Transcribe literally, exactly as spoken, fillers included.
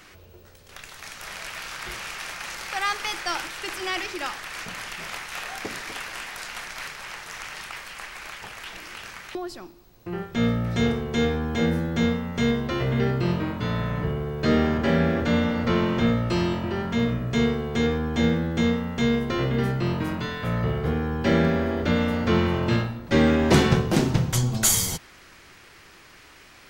トランペット菊池成弘。モーション。